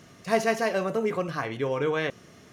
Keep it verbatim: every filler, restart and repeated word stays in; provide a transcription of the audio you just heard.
ใช่ใช่ใช่เออมันต้องมีคนถ่ายวิดีโอด้วยเว้ย